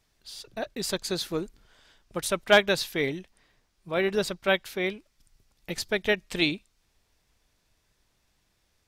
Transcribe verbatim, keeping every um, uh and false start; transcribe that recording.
is successful, but subtract has failed. Why did the subtract fail? Expected three,